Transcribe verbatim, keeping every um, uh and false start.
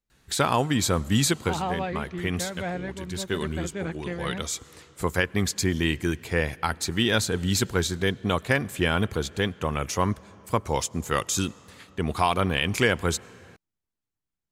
Så afviser vicepræsident Mike Pence at bruge det, det skriver nyhedsbureauet Reuters. Forfatningstillægget kan aktiveres af vicepræsidenten og kan fjerne præsident Donald Trump fra posten før tid. Demokraterne anklager præsidenten